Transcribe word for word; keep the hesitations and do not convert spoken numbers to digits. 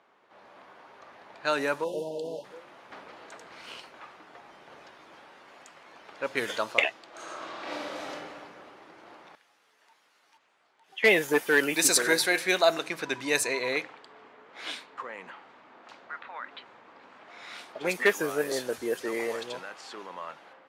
Hell yeah, boy. Get up here, dumb fuck. Train is literally. This is Chris Redfield. I'm looking for the B S A A. Crane. Report. I mean, Chris isn't in the B S A A anymore. That's Suleiman.